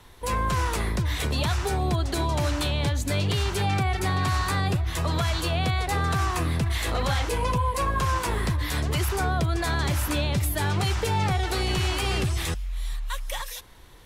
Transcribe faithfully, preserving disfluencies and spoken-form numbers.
Я буду нежной и верной, Валера, Валера. Ты словно снег самый первый.